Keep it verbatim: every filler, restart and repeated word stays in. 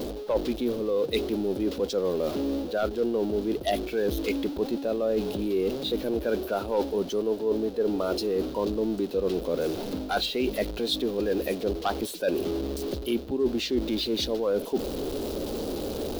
টপিকই হলো একটি মুভি প্রচারণা, যার জন্য মুভির অ্যাক্ট্রেস একটি পতিতালয়ে গিয়ে সেখানকার গ্রাহক ও যৌনকর্মীদের মাঝে কন্ডোম বিতরণ করেন। আর সেই অ্যাক্ট্রেসটি হলেন একজন পাকিস্তানি। এই পুরো বিষয়টি সেই সময় খুব